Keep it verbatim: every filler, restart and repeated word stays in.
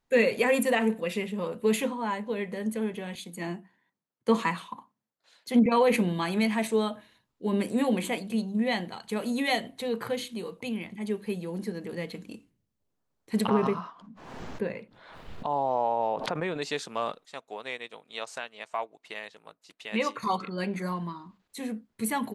对，压力最大是博士的时候，博士后啊，或者等教授这段时间都还好。就你知道为什么吗？因为他说我们，因为我们是在一个医院的，只要医院这个科室里有病人，他就可以永久的留在这里，他就不会被。啊。对，哦，他没有那些什么像国内那种你要三年发五篇什么几篇没有请这些。考核，你知道吗？就是不像国